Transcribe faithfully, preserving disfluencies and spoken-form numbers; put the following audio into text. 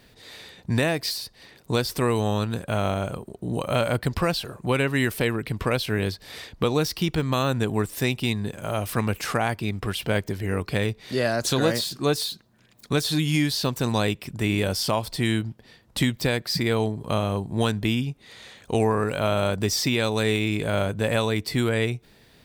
Next, let's throw on uh, a compressor, whatever your favorite compressor is. But let's keep in mind that we're thinking uh, from a tracking perspective here, okay? Yeah, that's so right. let's let's let's use something like the uh, Softube TubeTech C L one B or uh, the C L A, uh, the L A two A.